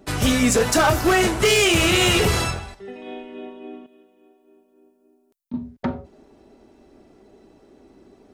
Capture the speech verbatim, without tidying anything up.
He's a Talk with D.